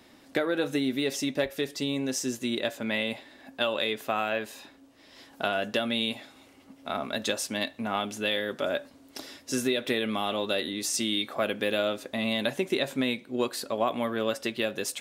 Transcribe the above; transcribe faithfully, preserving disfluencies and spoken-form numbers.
Got rid of the V F C PEC fifteen. This is the F M A L A five uh, dummy um, adjustment knobs there, but this is the updated model that you see quite a bit of, and I think the F M A looks a lot more realistic. You have this